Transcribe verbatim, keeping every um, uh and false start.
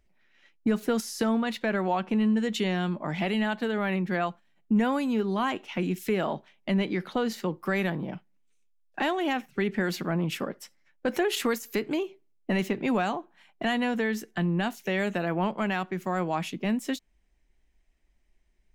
You'll feel so much better walking into the gym or heading out to the running trail, knowing you like how you feel and that your clothes feel great on you. I only have three pairs of running shorts, but those shorts fit me and they fit me well. And I know there's enough there that I won't run out before I wash again. So